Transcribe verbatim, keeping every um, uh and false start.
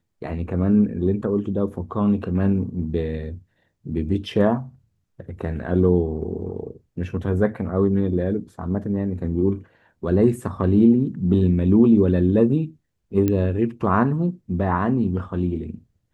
يعني كمان اللي انت قلته ده فكرني كمان ب... ببيت شعر كان قاله، مش متذكر قوي مين اللي قاله، بس عامة يعني كان بيقول: وليس خليلي بالملول ولا الذي إذا غبت عنه باعني بخليل.